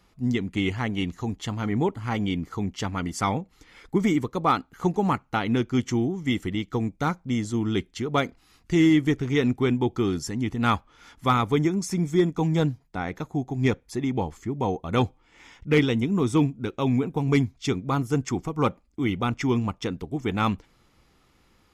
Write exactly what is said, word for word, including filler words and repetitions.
nhiệm kỳ hai nghìn không trăm hai mươi mốt đến hai nghìn không trăm hai mươi sáu. Quý vị và các bạn không có mặt tại nơi cư trú vì phải đi công tác, đi du lịch, chữa bệnh, thì việc thực hiện quyền bầu cử sẽ như thế nào? Và với những sinh viên công nhân tại các khu công nghiệp sẽ đi bỏ phiếu bầu ở đâu? Đây là những nội dung được ông Nguyễn Quang Minh, trưởng Ban Dân chủ Pháp luật, Ủy ban Trung ương Mặt trận Tổ quốc Việt Nam